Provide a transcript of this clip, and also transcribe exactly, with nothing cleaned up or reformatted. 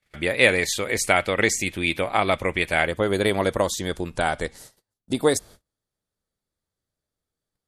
e adesso è stato restituito alla proprietaria. Poi vedremo le prossime puntate di questo.